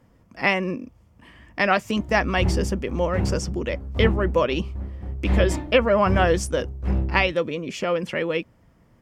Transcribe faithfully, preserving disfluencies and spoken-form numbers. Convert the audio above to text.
And and I think that makes us a bit more accessible to everybody, because everyone knows that, A, there'll be a new show in three weeks,